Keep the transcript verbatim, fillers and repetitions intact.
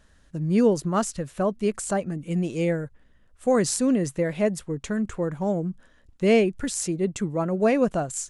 The mules must have felt the excitement in the air, for as soon as their heads were turned toward home, they proceeded to run away with us.